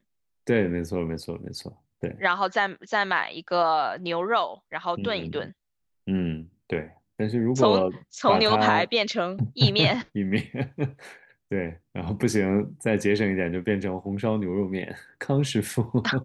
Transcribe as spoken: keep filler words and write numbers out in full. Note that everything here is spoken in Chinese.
对，没错，没错，没错，对，然后再再买一个牛肉，然后炖一嗯炖，嗯，对。但是如从果从牛排把它 变成意面。一面，对，然后不行，再节省一点，就变成红烧牛肉面，康师傅。